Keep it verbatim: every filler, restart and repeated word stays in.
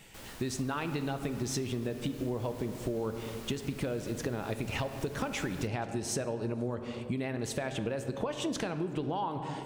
This nine to nothing decision that people were hoping for, just because it's going to, I think, help the country to have this settled in a more unanimous fashion. But as the questions kind of moved along,